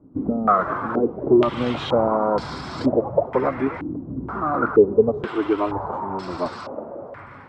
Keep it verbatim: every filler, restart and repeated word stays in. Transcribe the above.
Так, najpopularniejsze piwo w Holandii, ale to do naszych regionalnych to się nie używa.